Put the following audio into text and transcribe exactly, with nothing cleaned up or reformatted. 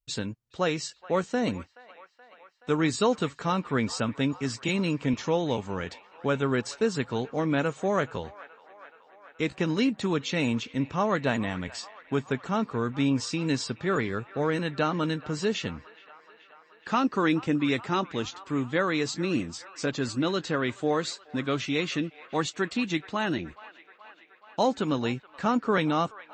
person, place, or thing. The result of conquering something is gaining control over it, whether it's physical or metaphorical. It can lead to a change in power dynamics, with the conqueror being seen as superior or in a dominant position. Conquering can be accomplished through various means, such as military force, negotiation, or strategic planning. Ultimately, conquering often